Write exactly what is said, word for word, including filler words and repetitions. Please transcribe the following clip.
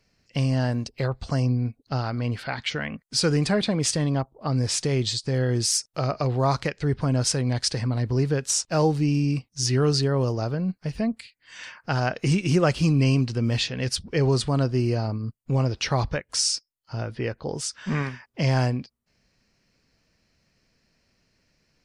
and airplane uh, manufacturing. So the entire time he's standing up on this stage, there's a, a rocket three point oh sitting next to him, and I believe it's L V zero zero one one, I think. Uh, he, he like he named the mission. It's it was one of the um, one of the Tropics uh, vehicles, mm. and